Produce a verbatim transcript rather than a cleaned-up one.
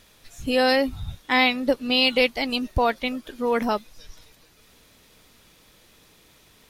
here and made it an important road hub.